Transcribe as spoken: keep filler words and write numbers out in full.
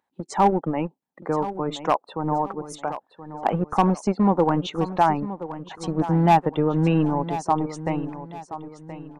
He told me, the girl's voice dropped to an awed whisper, that he promised his mother when she was dying that he would never do a mean or dishonest thing.